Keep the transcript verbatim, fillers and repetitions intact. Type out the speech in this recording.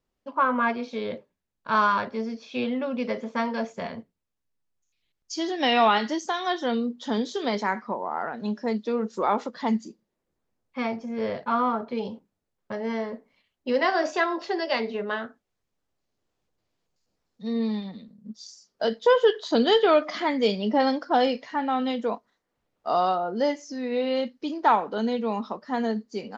计划吗？就是啊、就是去陆地的这三个省。其实没有啊，这三个省城市没啥可玩儿的，你可以就是主要是看景。看就是哦，对，反正有那种乡村的感觉吗？嗯，呃，就是纯粹就是看景，你可能可以看到那种，呃，类似于冰岛的那种好看的景